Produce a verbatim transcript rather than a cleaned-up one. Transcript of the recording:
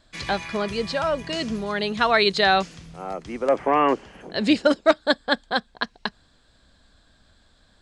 Of Columbia. Joe, good morning. How are you, Joe? Uh, vive la France. Uh, vive la France.